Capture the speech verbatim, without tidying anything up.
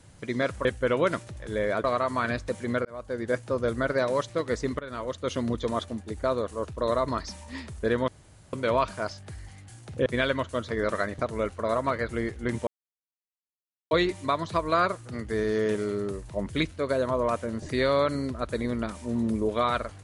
primer, pero bueno, el programa en este primer debate directo del mes de agosto, que siempre en agosto son mucho más complicados los programas, tenemos un montón de bajas. Al final hemos conseguido organizarlo el programa, que es lo, lo importante. Hoy vamos a hablar del conflicto que ha llamado la atención, ha tenido una, un lugar